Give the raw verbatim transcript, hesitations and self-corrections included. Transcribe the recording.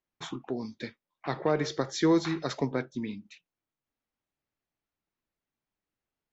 sul ponte, acquari spaziosi a scompartimenti.